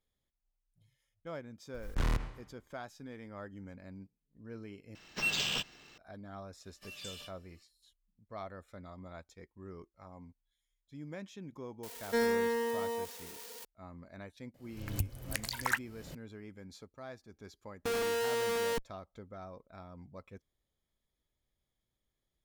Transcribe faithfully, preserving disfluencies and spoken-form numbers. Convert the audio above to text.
No, and it's a it's a fascinating argument and really analysis that shows how these broader phenomena take root. Um, so you mentioned global capitalist processes, um, and I think we, and maybe listeners are even surprised at this point that we haven't yet talked about um, what gets